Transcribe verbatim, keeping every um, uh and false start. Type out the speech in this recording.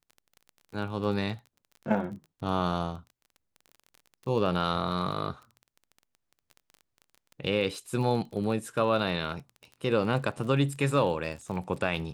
なるほどね。うん。ああ、そうだな。えー、質問思いつかわないな。けどなんかたどり着けそう、俺、その答えに。